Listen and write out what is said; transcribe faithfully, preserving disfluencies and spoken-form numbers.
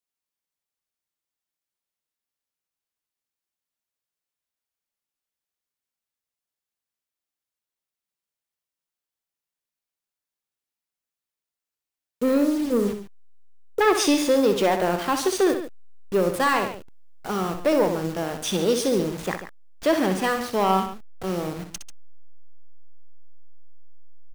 嗯，那其实你觉得它是不是有在呃被我们的潜意识影响？就很像说，嗯，